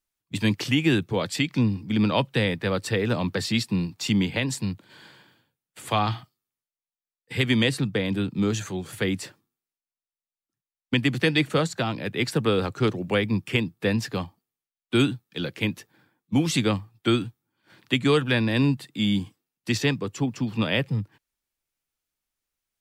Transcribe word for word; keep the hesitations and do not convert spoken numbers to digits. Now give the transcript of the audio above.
Hvis man klikkede på artiklen, ville man opdage, at der var tale om bassisten Timmy Hansen fra heavy metal-bandet Merciful Fate. Men det er bestemt ikke første gang, at Ekstra Bladet har kørt rubrikken kendt dansker død, eller kendt musiker død. Det gjorde det blandt andet i december to tusind og atten,